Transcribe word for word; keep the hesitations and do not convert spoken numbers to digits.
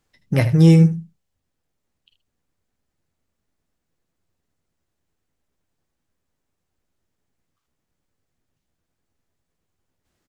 Ngạc nhiên.